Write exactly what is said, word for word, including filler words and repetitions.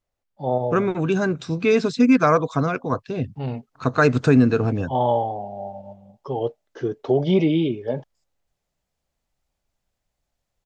어, 그러면 우리 한 두 개에서 세 개 나라도 가능할 것 같아. 음, 가까이 붙어 있는 대로 하면. 어, 그, 어- 그 독일이